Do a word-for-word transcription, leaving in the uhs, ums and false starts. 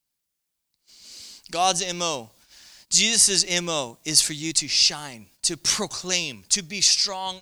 God's M O, Jesus' M O is for you to shine, to proclaim, to be strong